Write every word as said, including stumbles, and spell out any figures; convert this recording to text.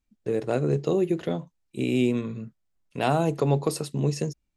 de verdad de todo, yo creo. Y mm, nada, hay como cosas muy sencillas.